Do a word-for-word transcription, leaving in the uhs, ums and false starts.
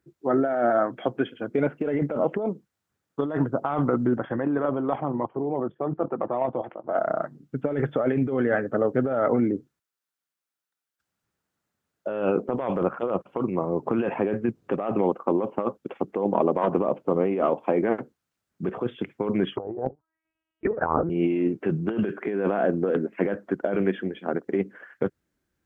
ولا ما بتحطش؟ عشان في ناس كتيره جدا اصلا تقول لك مسقعه بالبشاميل بقى باللحمه المفرومه بالصلصه بتبقى طعمها تحفه. فبسألك السؤالين دول يعني، فلو كده قول لي. آه طبعا بدخلها في فرن. كل الحاجات دي بت- بعد ما بتخلصها بتحطهم على بعض بقى في صينية أو حاجة، بتخش الفرن شوية يعني تتضبط كده بقى، إن الحاجات تتقرمش ومش عارف إيه.